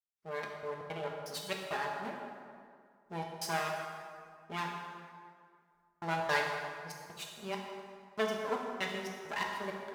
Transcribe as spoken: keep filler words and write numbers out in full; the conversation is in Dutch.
voor, voor Nederland als spektakel. Dus uh, ja, belangrijk. Dus, ja. Wat ik ook zeg is dat eigenlijk